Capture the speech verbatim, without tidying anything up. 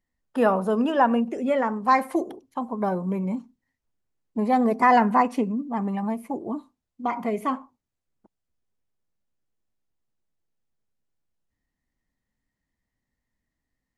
Kiểu giống như là mình tự nhiên làm vai phụ trong cuộc đời của mình ấy. Thực ra người ta làm vai chính và mình làm vai phụ ấy. Bạn thấy sao?